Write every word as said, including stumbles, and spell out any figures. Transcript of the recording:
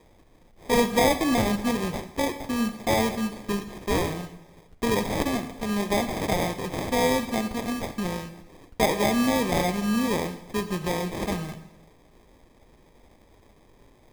It is read the man who is thirteen thousand feet tall, who is sent from the west side is so gentle and smooth that when they ride a mule through the very summit.